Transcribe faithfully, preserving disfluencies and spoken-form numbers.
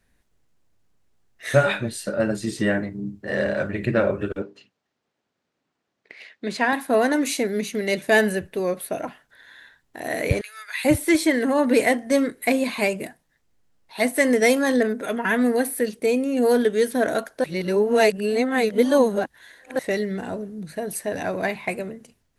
لا بس لذيذ يعني آه، قبل كده او دلوقتي. مش عارفة، وانا مش مش من الفانز بتوعه بصراحة. آه، يعني ما بحسش ان هو بيقدم اي حاجة. بحس ان دايما لما بيبقى معاه ممثل تاني هو اللي بيظهر اكتر، اللي هو لما يبله هو الفيلم او المسلسل او اي حاجة من دي.